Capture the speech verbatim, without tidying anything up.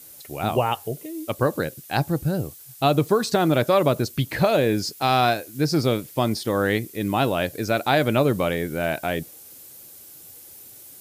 Wow. Wow. Okay. Appropriate. Apropos. Uh, the first time that I thought about this, because uh, this is a fun story in my life, is that I have another buddy that I